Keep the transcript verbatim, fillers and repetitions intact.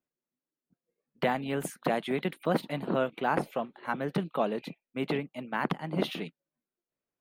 Daniels graduated first in her class from Hamilton College, majoring in math and history.